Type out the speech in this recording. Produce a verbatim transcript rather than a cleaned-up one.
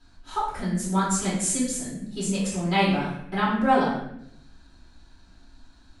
Hopkins once lent Simpson, his next-door neighbour, an umbrella.